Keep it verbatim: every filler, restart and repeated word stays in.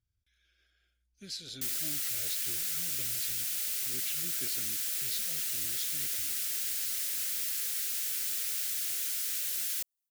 This is in contrast to albinism, for which Lucasm is often mistaken.